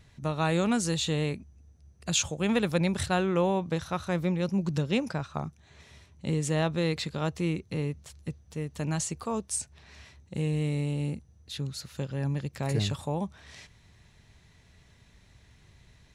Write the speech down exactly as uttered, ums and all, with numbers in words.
ברעיון הזה שהשחורים ולבנים בכלל לא בהכרח חייבים להיות מוגדרים ככה. זה היה ב- כשקראתי את, את, את תנסי קוץ, שהוא סופר אמריקאי כן. שחור.